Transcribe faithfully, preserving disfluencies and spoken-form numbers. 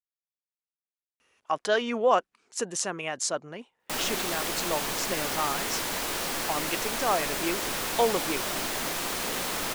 "I'll tell you what," said the Psammead suddenly, shooting out its long snail's eyes. "I'm getting tired of you, all of you."